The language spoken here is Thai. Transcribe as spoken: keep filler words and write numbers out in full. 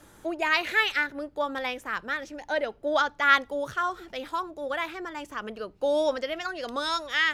กูย้ายให้อะมึงกลัวแมลงสาบมากใช่ไหมเออเดี๋ยวกูเอาจานกูเข้าไปห้องกูก็ได้ให้แมลงสาบมันอยู่กับกูมันจะได้ไม่ต้องอยู่กับมึงอะ